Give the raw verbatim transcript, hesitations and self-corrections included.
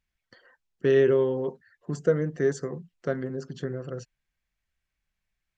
Pero justamente eso, también escuché una frase.